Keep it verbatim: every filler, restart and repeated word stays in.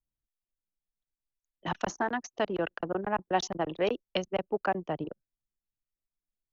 La façana exterior que dóna a la plaça del Rei és d'època anterior.